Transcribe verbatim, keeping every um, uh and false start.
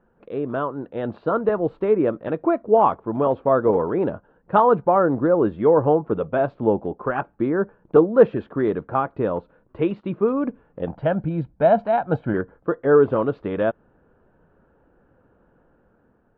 A Mountain and Sun Devil Stadium, and a quick walk from Wells Fargo Arena, College Bar and Grill is your home for the best local craft beer, delicious creative cocktails, tasty food, and Tempe's best atmosphere for Arizona State athletics.